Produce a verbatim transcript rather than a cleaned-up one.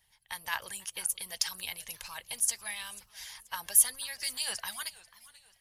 And that link is in the Tell Me Anything Pod Instagram. Um, but send me your good news. I want to